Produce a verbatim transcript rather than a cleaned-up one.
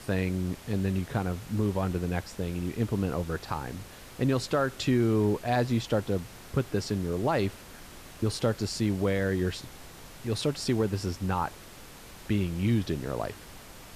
thing, and then you kind of move on to the next thing, and you implement over time. And you'll start to, as you start to put this in your life, you'll start to see where you're, you'll start to see where this is not being used in your life.